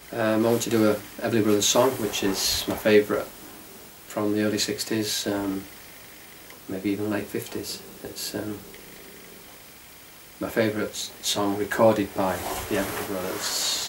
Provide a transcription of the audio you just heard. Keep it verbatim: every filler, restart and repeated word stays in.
Um, I want to do a Everly Brothers song, which is my favourite from the early sixties, um, maybe even late fifties. It's um, my favourite song recorded by the Everly Brothers.